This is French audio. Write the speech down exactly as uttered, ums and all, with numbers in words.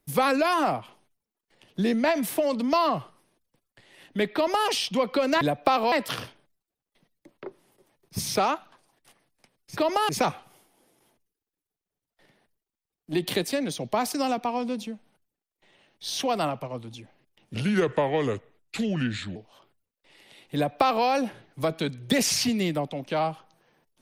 valeurs, les mêmes fondements. Mais comment je dois connaître la parole? Ça, comment ça? Les chrétiens ne sont pas assez dans la parole de Dieu. Sois dans la parole de Dieu. Lis la parole tous les jours. Et la parole va te dessiner dans ton cœur